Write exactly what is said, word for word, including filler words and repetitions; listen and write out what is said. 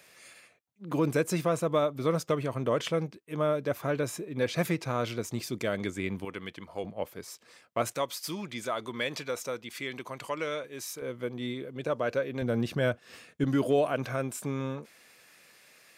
Grundsätzlich war es aber, besonders glaube ich auch in Deutschland, immer der Fall, dass in der Chefetage das nicht so gern gesehen wurde mit dem Homeoffice. Was glaubst du, diese Argumente, dass da die fehlende Kontrolle ist, wenn die MitarbeiterInnen dann nicht mehr im Büro antanzen?